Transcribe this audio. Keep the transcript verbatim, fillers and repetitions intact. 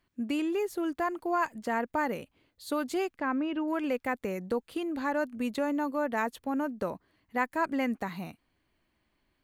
ᱫᱤᱞᱞᱤ ᱥᱩᱞᱛᱟᱱ ᱠᱚᱣᱟᱜ ᱡᱟᱨᱯᱟ ᱨᱮ ᱥᱚᱡᱷᱮ ᱠᱟᱹᱢᱤ ᱨᱩᱣᱟᱹᱲ ᱞᱮᱠᱟᱛᱮ ᱫᱚᱠᱷᱤᱱ ᱵᱷᱟᱨᱚᱛ ᱵᱤᱡᱚᱭᱱᱚᱜᱚᱨ ᱨᱟᱡᱽᱯᱚᱱᱚᱛ ᱫᱚ ᱨᱟᱠᱟᱵ ᱞᱮᱱ ᱛᱟᱦᱮᱸ ᱾